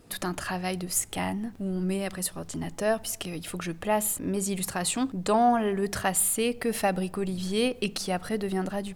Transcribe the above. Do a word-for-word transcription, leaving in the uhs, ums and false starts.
tout un travail de scan où on met après sur ordinateur, puisqu'il faut que je place mes illustrations dans le tracé que fabrique Olivier et qui après deviendra du